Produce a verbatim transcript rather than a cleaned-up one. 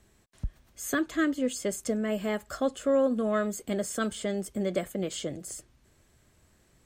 Sometimes your system may have cultural norms and assumptions in the definitions.